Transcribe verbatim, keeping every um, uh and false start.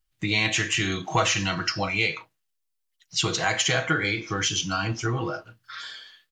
the answer to question number twenty-eight. So it's Acts chapter eight, verses nine through eleven.